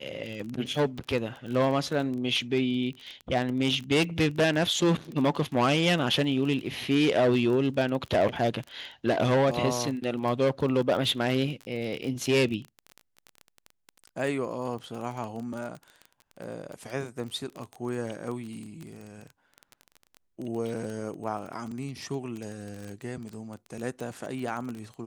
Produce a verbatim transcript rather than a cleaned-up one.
آه، بالحب كده، اللي هو مثلا مش بي يعني مش بيجبر بقى نفسه في موقف معين عشان يقول الإفيه أو يقول بقى نكتة أو حاجة. لا، هو تحس اه إن الموضوع كله بقى مش معاه إيه آه، انسيابي. ايوه اه بصراحة هما آه، في حتة تمثيل اقوياء قوي، آه، و... وعاملين شغل آه، جامد هما التلاتة في اي عمل بيدخلوا